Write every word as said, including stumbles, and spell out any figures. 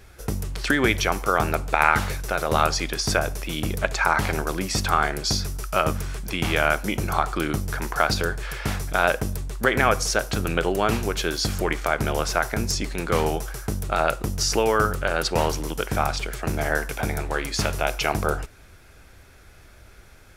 Three-way jumper on the back that allows you to set the attack and release times of the uh, Mutant Hot Glue compressor. Uh, right now it's set to the middle one, which is forty-five milliseconds. You can go uh, slower as well as a little bit faster from there, depending on where you set that jumper.